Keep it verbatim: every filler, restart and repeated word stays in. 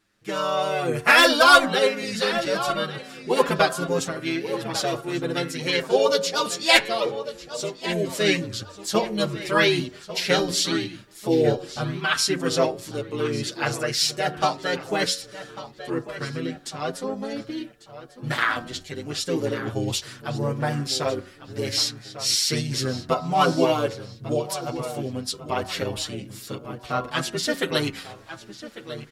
Go! Hello, ladies and gentlemen. Welcome back to the Boys Review. It is myself, Ruben Aventi, here for the Chelsea Echo. So all things Tottenham three, Chelsea four. A massive result for the Blues as they step up their quest for a Premier League title, maybe? Nah, I'm just kidding. We're still the little horse and will remain so this season. But my word, what a performance by Chelsea Football Club. And specifically, and specifically,